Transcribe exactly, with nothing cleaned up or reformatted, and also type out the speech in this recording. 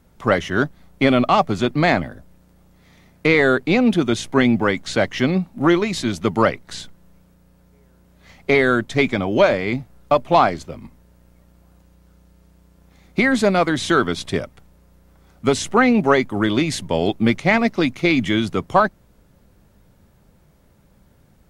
pressure in an opposite manner. Air into the spring brake section releases the brakes. Air taken away applies them. Here's another service tip. The spring brake release bolt mechanically cages the park